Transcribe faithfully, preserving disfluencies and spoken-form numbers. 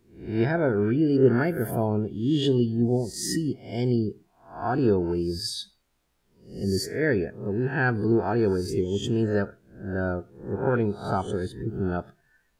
you have a really good microphone, usually you won't see any audio waves in this area. But we have blue audio waves here, which means that the recording software is picking up